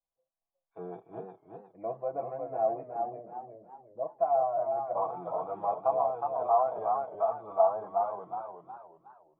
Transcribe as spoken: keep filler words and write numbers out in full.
اللي هو سبايدر مان ويز هوم، اللي هو بتاع اللي كان اه اللي هو لما طلع العوالم، يعني يعدوا العوالم بقى وال-